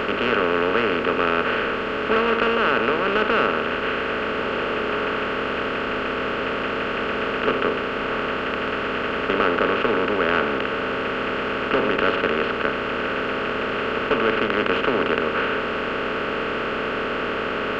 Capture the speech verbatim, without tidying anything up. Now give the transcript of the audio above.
Io non lo vedo, ma una volta all'anno, a Natale. Dottore, mi mancano solo due anni. Non mi trasferisca. Ho due figli che studiano.